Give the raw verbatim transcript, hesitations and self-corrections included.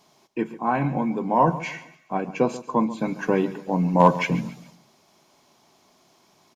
If I'm on the march, I just concentrate on marching.